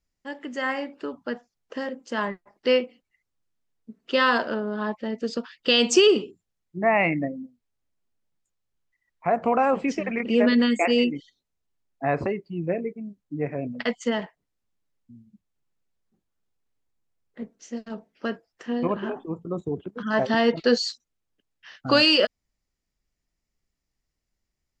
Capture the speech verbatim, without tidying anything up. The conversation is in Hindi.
थक जाए तो पत्थर चाटे। क्या अ, आता है तो सो कैंची। नहीं नहीं नहीं। है थोड़ा उसी से अच्छा रिलेटेड ये है मैंने लेकिन ऐसे कैसे ही। नहीं। ऐसा ही चीज है लेकिन ये है नहीं। अच्छा। अच्छा पत्थर सोच लो हा, सोच लो सोच लो हाथ टाइम। आए तो स- हाँ। कोई